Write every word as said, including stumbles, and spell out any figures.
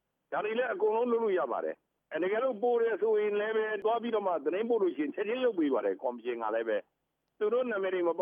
ဒါတွေလည်းအကုန်လုံးလုပ်လို့ရပါတယ်အဲတကယ်လို့ပို့ရဲဆိုရင်လည်းပဲသွားပြီးတော့မှသတင်းပို့လို့ရှိရင်ချက်ချင်းလုပ်ပေးပါတယ်ကော်မရှင်ကလည်းပဲသူတို့နာမည်တွေမ